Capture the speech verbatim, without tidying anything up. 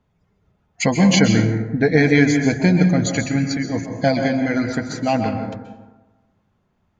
Provincially, the area is within the constituency of Elgin-Middlesex London.